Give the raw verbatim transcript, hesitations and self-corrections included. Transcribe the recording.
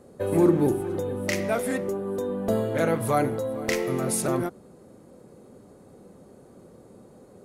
Murbu, David, Eravan, Amasam.